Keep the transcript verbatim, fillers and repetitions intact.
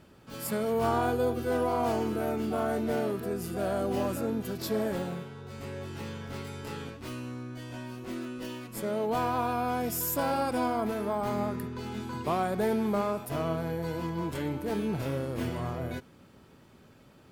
So I looked around and I noticed there wasn't a chair. So I sat on a log, biding my time, drinking her wine.